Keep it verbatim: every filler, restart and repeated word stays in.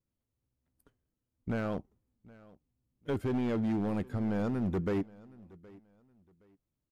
Now, now, if any of you want to come in and debate